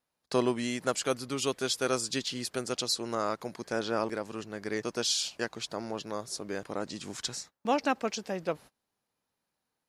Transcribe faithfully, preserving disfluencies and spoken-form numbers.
Kto lubi, na przykład dużo też teraz dzieci spędza czasu na komputerze albo gra w różne gry, to też jakoś tam można sobie poradzić wówczas. Można poczytać do